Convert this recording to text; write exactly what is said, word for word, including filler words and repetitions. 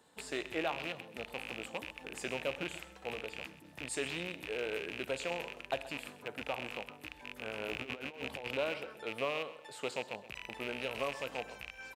c'est élargir notre offre de soins. C'est donc un plus pour nos patients. Il s'agit euh, de patients actifs la plupart du temps. Euh, globalement, une tranche d'âge vingt à soixante ans. On peut même dire vingt à cinquante ans.